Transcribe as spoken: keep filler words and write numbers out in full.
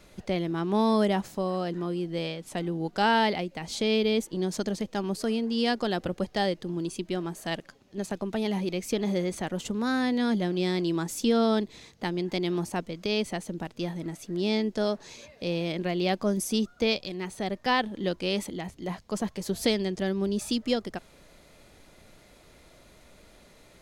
Está el mamógrafo, el móvil de salud bucal, hay talleres y nosotros estamos hoy en día con la propuesta de Tu Municipio Más Cerca. Nos acompañan las direcciones de desarrollo humano, la unidad de animación, también tenemos A P T, se hacen partidas de nacimiento. Eh, en realidad consiste en acercar lo que es las, las cosas que suceden dentro del municipio, que